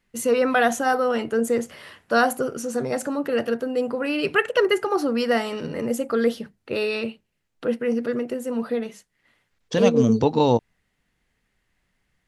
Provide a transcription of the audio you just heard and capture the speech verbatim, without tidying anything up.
se había embarazado, entonces todas tu- sus amigas como que la tratan de encubrir y prácticamente es como su vida en, en ese colegio, que pues principalmente es de mujeres. Suena como un Y poco